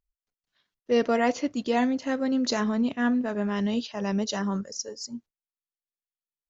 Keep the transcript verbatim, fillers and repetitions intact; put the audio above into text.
به عبارت دیگر میتوانیم جهانی امن و به معنای کلمه جهان بسازیم.